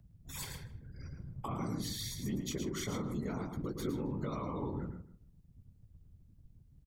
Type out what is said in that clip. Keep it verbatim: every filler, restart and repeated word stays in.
Azi, zice ușa înviat, bătrânul gaură.